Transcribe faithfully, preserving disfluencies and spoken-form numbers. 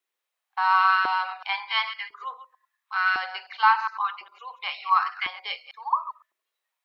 um, and then the group, uh, the class or the group that you are attended to,